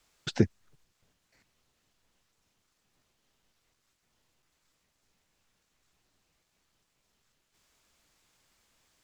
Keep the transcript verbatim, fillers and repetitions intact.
Usted.